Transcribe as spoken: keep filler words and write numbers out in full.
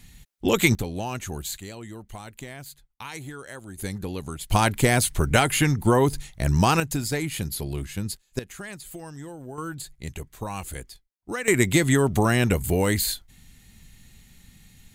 Looking to launch or scale your podcast? I Hear Everything delivers podcast production, growth, and monetization solutions that transform your words into profit. Ready to give your brand a voice?